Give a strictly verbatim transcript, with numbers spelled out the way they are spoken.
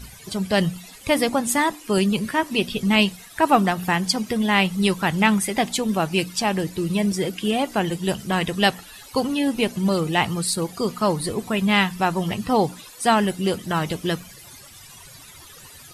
trong tuần. Theo giới quan sát, với những khác biệt hiện nay, các vòng đàm phán trong tương lai nhiều khả năng sẽ tập trung vào việc trao đổi tù nhân giữa Kiev và lực lượng đòi độc lập, cũng như việc mở lại một số cửa khẩu giữa Ukraine và vùng lãnh thổ do lực lượng đòi độc lập.